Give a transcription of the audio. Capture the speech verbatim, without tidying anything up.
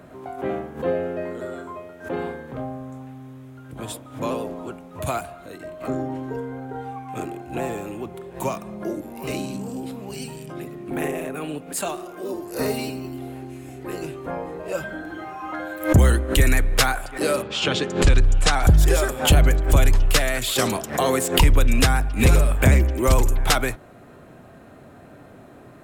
Mister Ball with the pot, hey, man, the man with the guap, ooh, hey, nigga mad, I'm on top, ooh, hey, nigga, yeah. Work in that pot, yeah. Stretch it to the top, yeah. Trapping for the cash, I'ma always keep a knot, nigga. Bankroll poppin'.